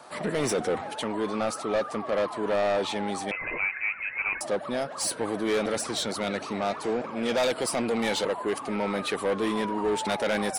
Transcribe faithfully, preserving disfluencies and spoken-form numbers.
Organizator. W ciągu jedenastu lat temperatura Ziemi zwiększyła stopnia, spowoduje drastyczne zmiany klimatu. Niedaleko Sandomierza brakuje w tym momencie wody i niedługo już na terenie